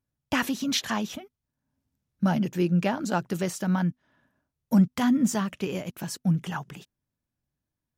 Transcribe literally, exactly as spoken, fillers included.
»Darf ich ihn streicheln?« »Meinetwegen gern«, sagte Westermann. Und dann sagte er etwas unglaublich.